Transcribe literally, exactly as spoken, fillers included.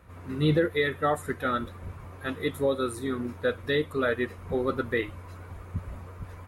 Neither aircraft returned, and it was assumed that they collided over the bay.